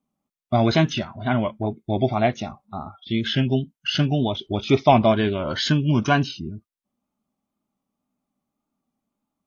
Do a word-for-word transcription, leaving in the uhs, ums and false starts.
啊，我先讲，我先我我我不法来讲啊，是一个申公，申公我我去放到这个申公的专题。